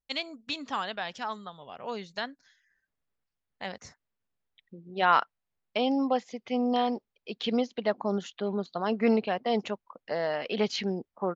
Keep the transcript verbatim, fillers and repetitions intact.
Senin bin tane belki anlamı var. O yüzden evet. Ya en basitinden ikimiz bile konuştuğumuz zaman günlük hayatta en çok e, iletişim kur,